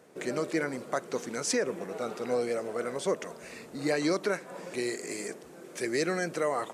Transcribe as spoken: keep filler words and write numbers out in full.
que no tienen impacto financiero, por lo tanto no debiéramos ver a nosotros. Y hay otras que eh, se vieron en trabajo